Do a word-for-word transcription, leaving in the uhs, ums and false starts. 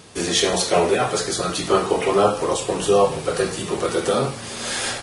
des échéances calendaires parce qu'elles sont un petit peu incontournables pour leurs sponsors, pour patati, pour patata.